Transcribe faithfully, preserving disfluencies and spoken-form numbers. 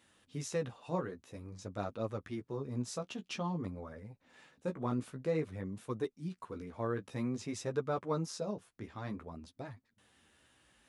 He said horrid things about other people in such a charming way that one forgave him for the equally horrid things he said about oneself behind one's back.